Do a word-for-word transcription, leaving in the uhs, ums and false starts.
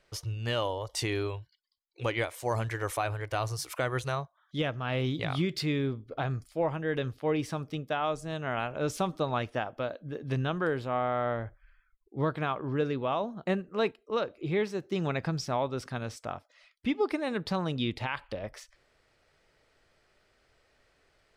nil to what, you're at four hundred or five hundred thousand subscribers now? Yeah, my yeah. YouTube, I'm four hundred forty something thousand or something like that. But the, the numbers are working out really well. And like, look, here's the thing when it comes to all this kind of stuff. People can end up telling you tactics.